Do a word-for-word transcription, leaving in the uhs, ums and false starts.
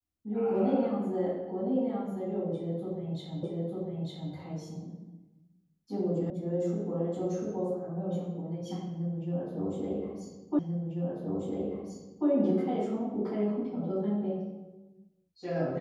我觉得国内那样子国内那样子的热，我觉得做饭也是很也是很开心的。就我觉得觉得出国了之后，出国反而没有像国内夏天那么热，所以我觉得也还行，或者那么热，所以我觉得也还行。或者你就开着窗户，开着空调做饭呗。